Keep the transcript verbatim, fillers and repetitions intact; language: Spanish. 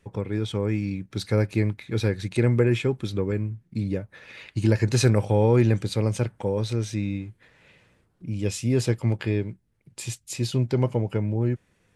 corridos hoy, pues cada quien, o sea, si quieren ver el show, pues lo ven y ya. Y que la gente se enojó y le empezó a lanzar cosas y, y así, o sea, como que sí, sí es un tema como que muy...